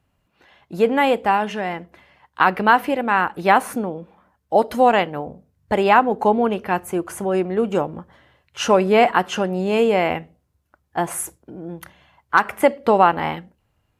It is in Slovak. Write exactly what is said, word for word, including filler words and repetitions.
Jedna je tá, že ak má firma jasnú, otvorenú, priamu komunikáciu k svojim ľuďom, čo je a čo nie je akceptované